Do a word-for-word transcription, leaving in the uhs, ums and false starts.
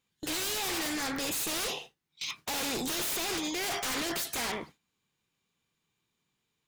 Grièvement blessée, elle décède le à l'hôpital.